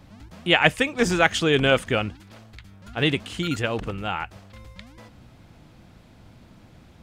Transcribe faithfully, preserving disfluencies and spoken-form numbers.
Yeah, I think this is actually a Nerf gun. I need a key to open that.